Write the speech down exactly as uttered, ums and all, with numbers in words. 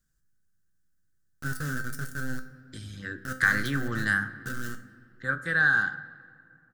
No sé, me rechaza ver. Eh, Calígula. Creo que era.